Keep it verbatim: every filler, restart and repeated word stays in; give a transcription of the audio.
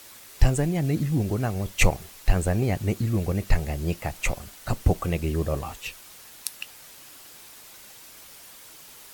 Tanzania ne iluongo nang'o chon? Tanzania ne iluongo ni Tanganyika chon kapok ne giyudo loch.